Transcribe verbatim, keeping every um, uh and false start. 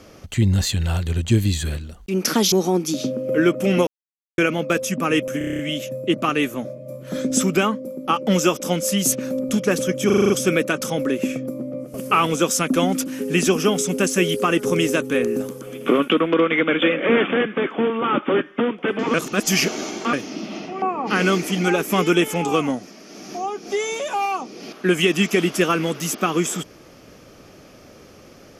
Une nationale de l'audiovisuel. Une tragédie Morandi. Le pont Morandi, violemment battu par les pluies et par les vents. Soudain, à onze heures trente-six, toute la structure se met à trembler. À onze heures cinquante, les urgences sont assaillies par les premiers appels. Un homme filme la fin de l'effondrement. Le viaduc a littéralement disparu sous